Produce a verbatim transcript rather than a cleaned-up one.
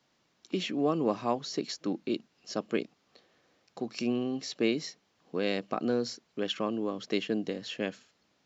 each one will house six to eight separate cooking space where partners restaurants will station their chefs